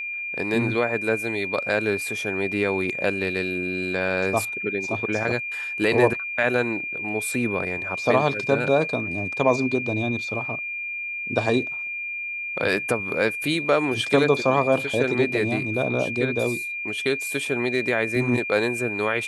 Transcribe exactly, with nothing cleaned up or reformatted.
ان إن امم. الواحد لازم يبقى يقلل السوشيال ميديا ويقلل صح السكرولينج صح وكل صح. حاجة، لان ده هو فعلا مصيبة يعني حرفيا بصراحة الكتاب ده. ده كان يعني كتاب عظيم جدا يعني بصراحة. ده حقيقة. طب في بقى الكتاب مشكلة ده بصراحة غير في حياتي السوشيال جدا ميديا دي، يعني، لا لا مشكلة جامد أوي. مشكلة السوشيال ميديا دي عايزين نبقى ننزل نوعي